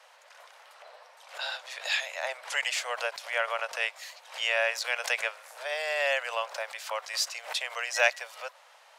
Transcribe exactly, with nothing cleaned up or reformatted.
I'm pretty sure that we are gonna take, yeah, it's gonna take a very long time before this steam chamber is active, but